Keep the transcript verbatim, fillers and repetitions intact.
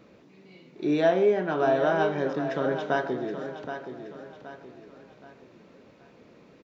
A I A and Aviva have health insurance packages.